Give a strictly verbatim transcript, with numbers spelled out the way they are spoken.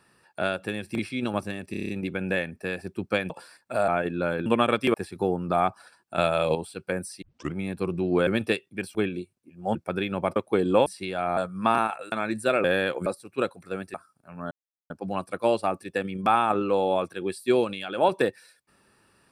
uh, tenerti vicino ma tenerti indipendente. Se tu pensi uh, il, il mondo narrativo è seconda, uh, o se pensi Terminator due, ovviamente verso quelli il mondo il padrino parte a quello sia, ma analizzare le, la struttura è completamente è, una, è proprio un'altra cosa, altri temi in ballo, altre questioni, alle volte